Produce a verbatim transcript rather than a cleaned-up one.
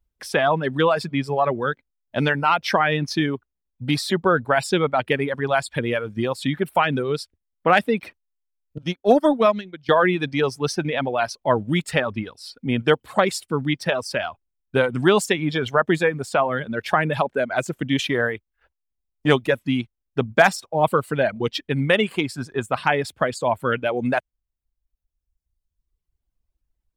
sale and they realize it needs a lot of work and they're not trying to be super aggressive about getting every last penny out of the deal. So you could find those. But I think the overwhelming majority of the deals listed in the M L S are retail deals. I mean, they're priced for retail sale. The, the real estate agent is representing the seller and they're trying to help them as a fiduciary, you know, get the, the best offer for them, which in many cases is the highest priced offer that will net